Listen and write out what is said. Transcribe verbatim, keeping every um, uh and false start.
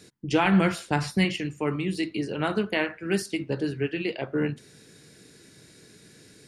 Jarmusch's fascination for music is another characteristic that is readily apparent.